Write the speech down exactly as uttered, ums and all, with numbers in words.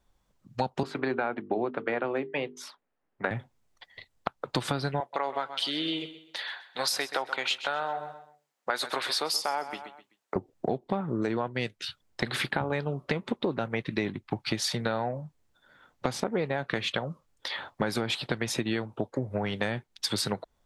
Uma possibilidade boa também era ler mentes, né? Eu tô fazendo uma prova aqui, não sei tal questão, mas o professor sabe. Eu, opa, leio a mente. Tem que ficar lendo o tempo todo a mente dele, porque senão, para saber, né, a questão. Mas eu acho que também seria um pouco ruim, né? Se você não